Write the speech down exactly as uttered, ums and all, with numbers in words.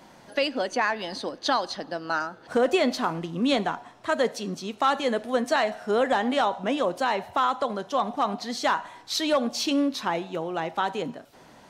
非核家园所造成的吗？核电厂里面的、啊、它的紧急发电的部分，在核燃料没有在发动的状况之下，是用轻柴油来发电的。